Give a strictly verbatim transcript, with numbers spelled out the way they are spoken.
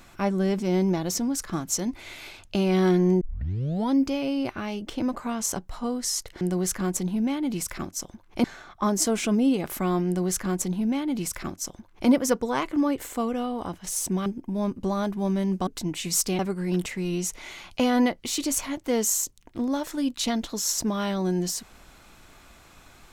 I live in Madison, Wisconsin, and one day I came across a post from the Wisconsin Humanities Council and on social media from the Wisconsin Humanities Council. And it was a black and white photo of a small blonde woman, and she was standing under evergreen trees, and she just had this lovely, gentle smile and this